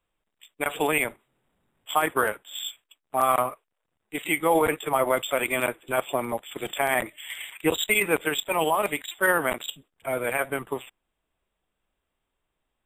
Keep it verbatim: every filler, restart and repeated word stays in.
Nephilim, hybrids. Uh, if you go into my website again at Nephilim for the tag, you'll see that there's been a lot of experiments uh, that have been performed